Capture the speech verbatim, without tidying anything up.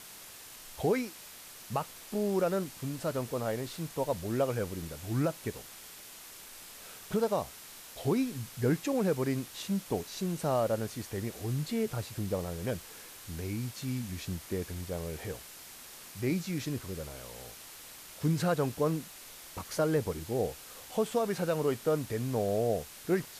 거의 막부라는 군사정권 하에는 신도가 몰락을 해버립니다. 놀랍게도. 그러다가 거의 멸종을 해버린 신도, 신사라는 시스템이 언제 다시 등장을 하냐면 메이지 유신 때 등장을 해요. 메이지 유신은 그거잖아요. 군사정권 박살내버리고 허수아비 사장으로 있던 덴노를